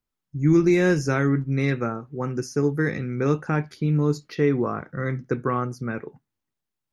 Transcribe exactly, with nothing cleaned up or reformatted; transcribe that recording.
Yulia Zarudneva won the silver and Milka Chimoschewa earned the bronze medal.